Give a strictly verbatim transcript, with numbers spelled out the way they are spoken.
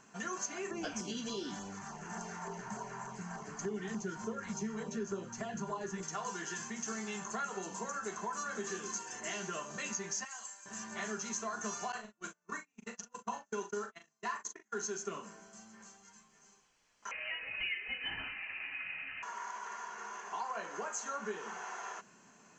New T V! A T V! Tune into thirty-two inches of tantalizing television featuring incredible corner-to-corner images and amazing sound. Energy Star compliant with three D digital tone filter and D A C speaker system. All right, what's your bid?